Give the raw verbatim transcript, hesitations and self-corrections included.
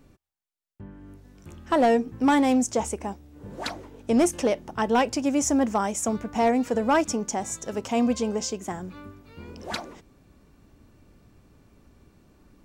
Hello, my name's Jessica. In this clip, I'd like to give you some advice on preparing for the writing test of a Cambridge English exam.